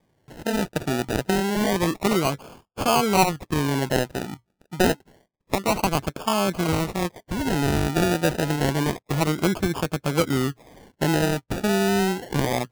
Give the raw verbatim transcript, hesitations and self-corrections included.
Phyllis was in the bedroom anyway. Paul loved being in the bedroom. But I guess I got to college and I was like, I don't know, doing this every day, and I had an internship at the Whitney, and the pre, uh,